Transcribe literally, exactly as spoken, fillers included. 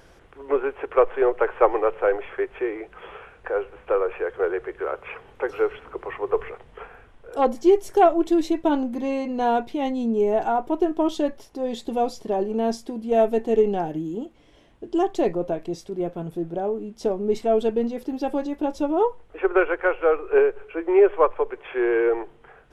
Muzycy pracują tak samo na całym świecie i każdy stara się jak najlepiej grać. Także wszystko poszło dobrze. Od dziecka uczył się pan gry na pianinie, a potem poszedł to już tu w Australii na studia weterynarii. Dlaczego takie studia pan wybrał i co, myślał, że będzie w tym zawodzie pracował? Mi się wydaje, że każda, że nie jest łatwo być